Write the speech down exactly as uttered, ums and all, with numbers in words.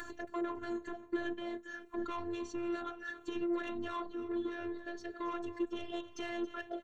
ta có đông lên cấp lên em không còn ngày xưa chỉ quen nhau nhưng bây giờ sẽ có những cái gì em chê